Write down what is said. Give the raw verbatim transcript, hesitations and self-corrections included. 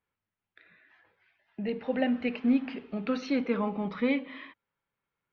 Des problèmes techniques ont aussi été rencontrés.